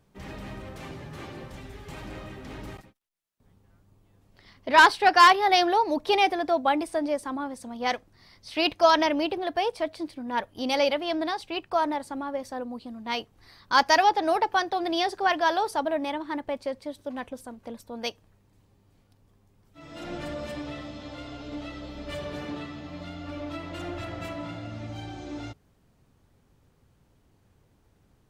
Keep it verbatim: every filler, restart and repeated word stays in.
రాష్ట్ర కార్యాలయంలో ముఖ్య నేతలతో బండి సంజయ్ సమావేశమయ్యారు. స్ట్రీట్ కార్నర్ మీటింగులపై చర్చించనున్నారు. ఈ నెల ఇరవై ఎనిమిదిన స్ట్రీట్ కార్నర్ సమావేశాలు ముగియనున్నాయి. ఆ తర్వాత నూట పంతొమ్మిది నియోజకవర్గాల్లో సభల నిర్వహణపై చర్చిస్తున్నట్లు తెలుస్తోంది.